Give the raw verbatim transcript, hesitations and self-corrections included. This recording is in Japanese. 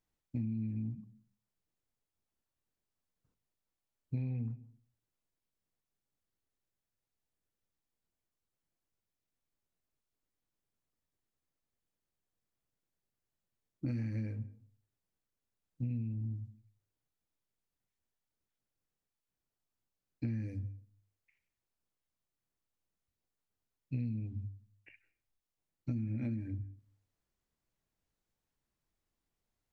うん、うん、ええ、うん、ええ、うん、うん、